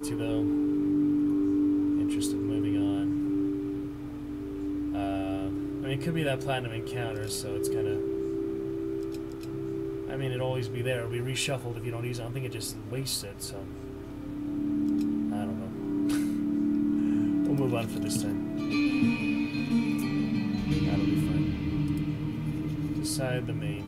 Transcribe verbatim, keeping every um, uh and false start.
though. Interested in moving on. Uh, I mean, it could be that platinum encounters, so it's kind of. I mean, it'll always be there. It'll be reshuffled if you don't use it. I don't think it just wastes it, so. I don't know. We'll move on for this time. That'll be fine. Decide the main.